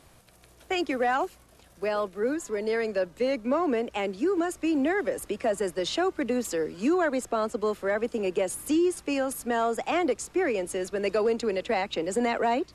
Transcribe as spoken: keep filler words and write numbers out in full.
Thank you, Ralph. Well, Bruce, we're nearing the big moment, and you must be nervous because as the show producer, you are responsible for everything a guest sees, feels, smells, and experiences when they go into an attraction. Isn't that right?